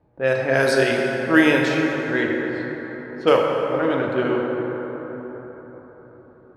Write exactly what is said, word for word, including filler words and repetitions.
that has a three inch radius. So what I'm going to do